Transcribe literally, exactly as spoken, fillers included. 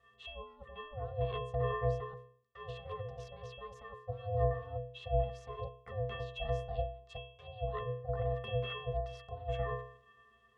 She will have no romance about herself. I should have dismissed myself long ago, she would have said, tempestuously, to anyone who could have compounded disclosure.